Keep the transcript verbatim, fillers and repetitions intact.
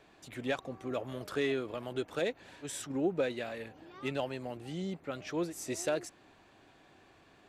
particulières qu'on peut leur montrer vraiment de près. Sous l'eau, bah, y a énormément de vie, plein de choses. C'est ça que